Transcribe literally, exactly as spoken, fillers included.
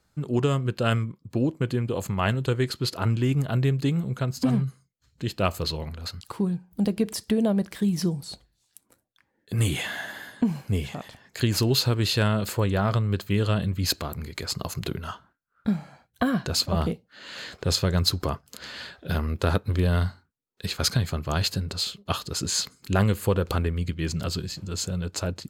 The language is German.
oder mit deinem Boot, mit dem du auf dem Main unterwegs bist, anlegen an dem Ding und kannst dann mhm. dich da versorgen lassen. Cool. Und da gibt es Döner mit Grisauce? Nee, nee. Schade. Grisauce habe ich ja vor Jahren mit Vera in Wiesbaden gegessen auf dem Döner. Ah, das war, okay. das war ganz super. Ähm, da hatten wir, ich weiß gar nicht, wann war ich denn? Das, ach, das ist lange vor der Pandemie gewesen. Also ich, das ist ja eine Zeit,